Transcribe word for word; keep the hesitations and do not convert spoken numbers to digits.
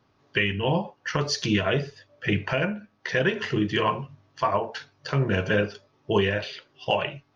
Beuno, Trotsgiaeth, Peipen, Cerrig Llwydion, Ffawt, Tangnefedd, Oiell, Hoe.